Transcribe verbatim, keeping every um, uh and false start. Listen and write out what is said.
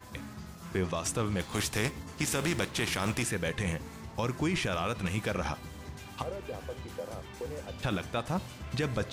वे वास्तव में खुश थे कि सभी बच्चे शांति से बैठे हैं और कोई शरारत नहीं कर रहा। हर अध्यापक की तरह उन्हें अच्छा लगता था जब बच्चे